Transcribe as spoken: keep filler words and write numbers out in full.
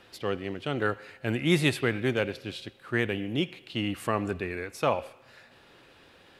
store the image under. And the easiest way to do that is just to create a unique key from the data itself.